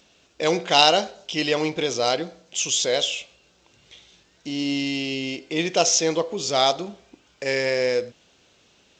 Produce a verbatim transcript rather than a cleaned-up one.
É um cara que ele é um empresário de sucesso e ele está sendo acusado é,